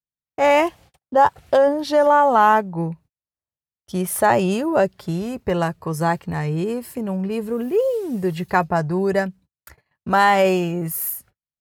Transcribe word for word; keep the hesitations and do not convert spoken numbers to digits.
é da Ângela Lago, que saiu aqui pela Kozak Naif, num livro lindo de capa dura, mas